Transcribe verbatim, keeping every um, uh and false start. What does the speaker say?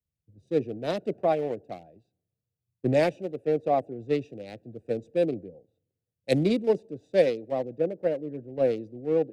the decision not to prioritize the National Defense Authorization Act and defense spending bills. And needless to say, while the Democrat leader delays, the world